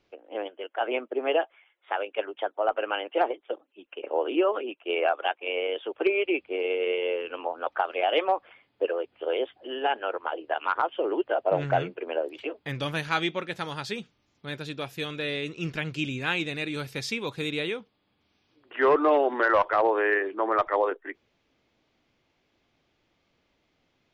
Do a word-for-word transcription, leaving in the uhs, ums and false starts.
el Cádiz en primera, saben que luchar por la permanencia es esto, y que odio, y que habrá que sufrir, y que nos, nos cabrearemos, pero esto es la normalidad más absoluta para un uh-huh. Cádiz en primera división. Entonces, Javi, ¿por qué estamos así? Con esta situación de intranquilidad y de nervios excesivos, ¿qué diría yo? Yo no me lo acabo de, no me lo acabo de explicar.